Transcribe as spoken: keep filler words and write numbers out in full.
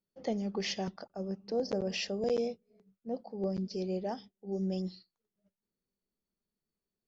gufatanya gushaka abatoza bashoboye no kubongerera ubumenyi